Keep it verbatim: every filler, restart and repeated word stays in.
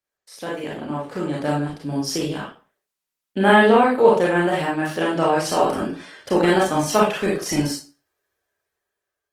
Östra delen av kungadömet Moncia. När Lark återvände hem efter en dag i sadeln tog han nästan svartsjukt sin